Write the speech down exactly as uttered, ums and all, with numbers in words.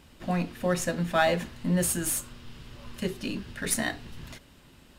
zero point four seven five, and this is fifty percent.